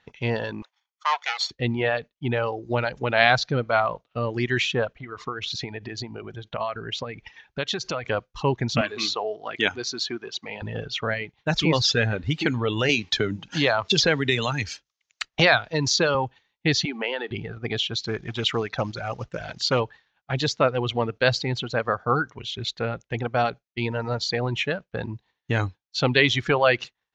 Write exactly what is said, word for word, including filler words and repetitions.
and focused. And yet, you know, when I when I ask him about uh, leadership, he refers to seeing a Disney movie with his daughter. It's like that's just like a poke inside mm-hmm. his soul. Like yeah. this is who this man is, right? That's He's, well said. He can relate to yeah. just everyday life. Yeah, and so his humanity, I think it's just a, it just really comes out with that. So I just thought that was one of the best answers I ever heard. Was just uh, thinking about being on a sailing ship, and yeah, some days you feel like